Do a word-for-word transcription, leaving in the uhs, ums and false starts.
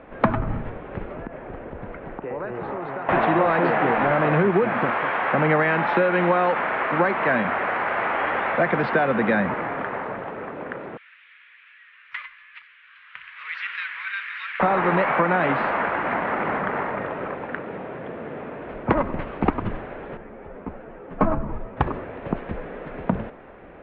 Well, that's the sort of stuff that she likes. I mean, who would? Coming around, serving well. Great game. Back at the start of the game. Part of the net for an ace.